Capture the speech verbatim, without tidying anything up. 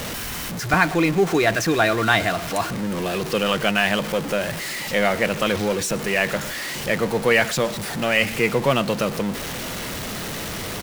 Vähän kuulin huhuja, että sulla ei ollut näin helppoa. Minulla ei ollut todellakaan näin helppoa, että eka kerta oli huolissa, että jäikö, jäikö koko jakso, no ehkä ei kokonaan toteuttaa, mutta